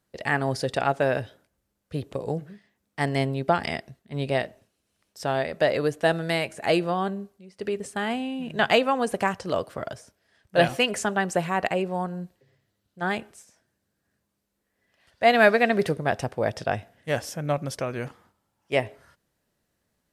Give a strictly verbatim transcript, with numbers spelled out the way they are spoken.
and also to other people, mm-hmm. and then you buy it and you get, so, but it was Thermomix. Avon used to be the same. No, Avon was the catalogue for us. But yeah. I think sometimes they had Avon nights. But anyway, we're going to be talking about Tupperware today. Yes, and not nostalgia. Yeah.